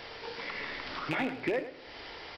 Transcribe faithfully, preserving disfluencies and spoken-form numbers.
My good